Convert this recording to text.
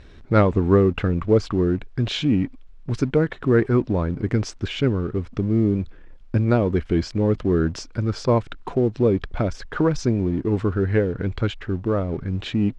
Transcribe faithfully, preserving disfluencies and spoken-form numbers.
Now the road turned westward, and she was a dark grey outline against the shimmer of the moon, and now they faced northwards, and the soft cold light passed caressingly over her hair and touched her brow and cheek.